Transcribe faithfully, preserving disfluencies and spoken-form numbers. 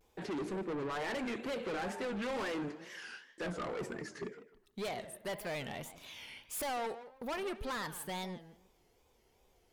too. Some people were like, I didn't get picked, but I still joined. That's always nice too. Yes, that's very nice. So what are your plans then